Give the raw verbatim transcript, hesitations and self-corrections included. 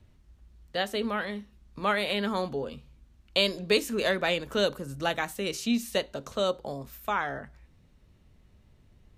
Did I say Martin? Martin and a homeboy. And basically everybody in the club, because like I said, she set the club on fire.